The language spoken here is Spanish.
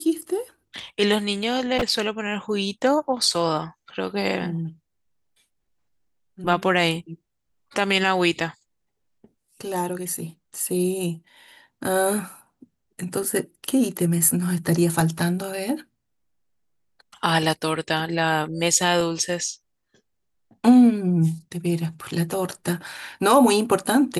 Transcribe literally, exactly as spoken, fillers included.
dijiste? Y los niños les suelo poner juguito o soda. Creo que Mm, va mm, por ahí. También agüita. claro que sí. Sí. Ah, entonces, ¿qué ítems nos estaría faltando? A ver. Ah, la torta, la mesa de dulces. Mm, de veras, pues la torta. No, muy importante.